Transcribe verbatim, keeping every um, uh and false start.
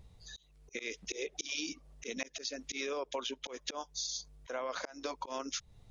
Este, y en este sentido, por supuesto, trabajando con